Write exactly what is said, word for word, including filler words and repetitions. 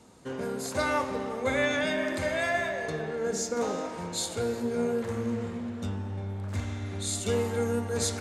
And stop and wait, there's some stranger in the room, stranger in this